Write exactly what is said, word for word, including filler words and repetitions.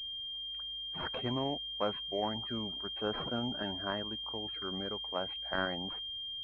Schimmel was born to Protestant and highly cultured middle-class parents.